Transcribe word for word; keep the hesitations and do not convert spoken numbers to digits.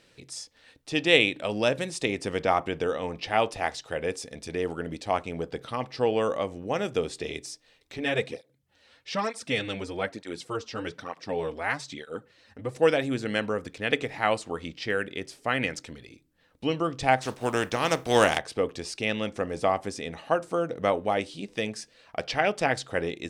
To date, eleven states have adopted their own child tax credits, and today we're going to be talking with the comptroller of one of those states, Connecticut. Sean Scanlon was elected to his first term as comptroller last year, and before that he was a member of the Connecticut House where he chaired its Finance Committee. Bloomberg tax reporter Donna Borak spoke to Scanlon from his office in Hartford about why he thinks a child tax credit is